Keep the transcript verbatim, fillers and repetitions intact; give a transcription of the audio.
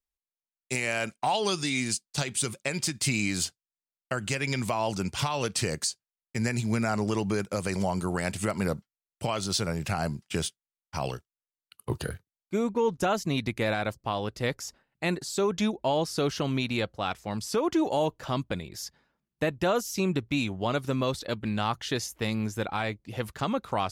And all of these types of entities are getting involved in politics. And then he went on a little bit of a longer rant. If you want me to pause this at any time, just holler. Okay. Google does need to get out of politics, and so do all social media platforms. So do all companies. That does seem to be one of the most obnoxious things that I have come across